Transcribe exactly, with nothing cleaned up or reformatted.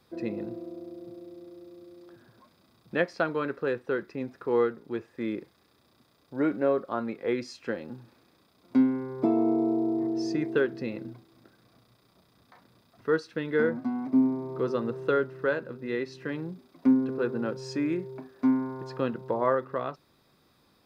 thirteen. Next I'm going to play a thirteenth chord with the root note on the A string. C thirteen. First finger goes on the third fret of the A string to play the note C. It's going to bar across.